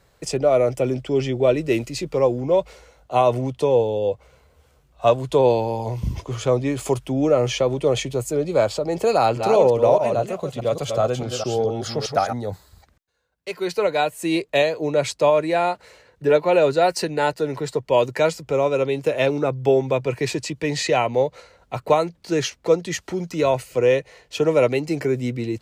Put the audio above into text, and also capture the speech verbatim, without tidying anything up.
Invece no, erano talentuosi uguali, identici, però uno ha avuto ha avuto possiamo dire fortuna, non si ha avuto una situazione diversa, mentre l'altro, l'altro no, e l'altro ha continuato a stare nel suo, nel suo stagno. E questo, ragazzi, è una storia della quale ho già accennato in questo podcast, però veramente è una bomba, perché se ci pensiamo a quanti, quanti spunti offre sono veramente incredibili.